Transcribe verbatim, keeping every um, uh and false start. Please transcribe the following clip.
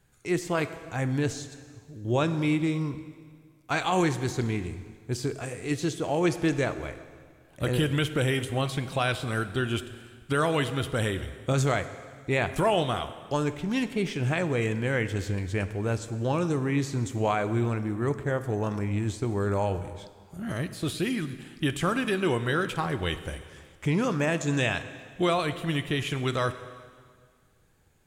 It's like I missed one meeting. I always miss a meeting. It's a, it's just always been that way. A and kid misbehaves once in class, and they're they're just they're always misbehaving. That's right. Yeah. Throw them out. On the communication highway in marriage, as an example, that's one of the reasons why we want to be real careful when we use the word always. All right. So see, you turn it into a marriage highway thing. Can you imagine that? Well, a communication with our